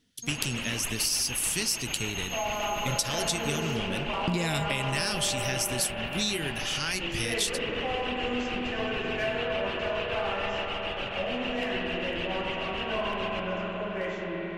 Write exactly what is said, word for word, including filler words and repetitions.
speaking as this sophisticated, intelligent young woman. Yeah. And now she has this weird, high-pitched...